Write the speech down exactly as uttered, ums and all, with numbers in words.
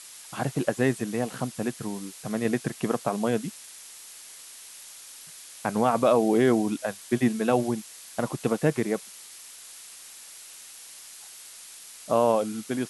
عارف الازايز اللي هي الخمسة لتر والثمانية لتر الكبيره بتاع الميه دي؟ انواع بقى وايه، والبلي الملون. انا كنت بتاجر يا ابني. اه البلي